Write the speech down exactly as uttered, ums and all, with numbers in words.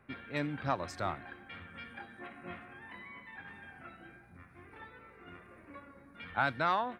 in Palestine. And now,